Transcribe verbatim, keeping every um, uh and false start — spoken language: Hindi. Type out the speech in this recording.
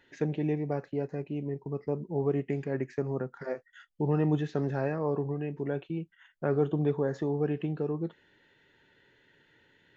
एडिक्शन के लिए भी बात किया था कि मेरे को मतलब ओवर ईटिंग का एडिक्शन हो रखा है। तो उन्होंने मुझे समझाया और उन्होंने बोला कि अगर तुम देखो ऐसे ओवर ईटिंग करोगे